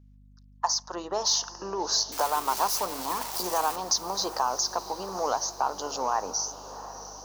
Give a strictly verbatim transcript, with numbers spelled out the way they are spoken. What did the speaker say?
Es prohibeix l'ús de la megafonia i d'elements musicals que puguin molestar els usuaris.